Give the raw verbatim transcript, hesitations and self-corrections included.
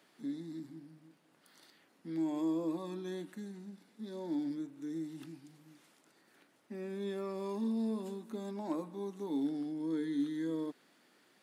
مالك يوم الدين إياك نعبد وإياك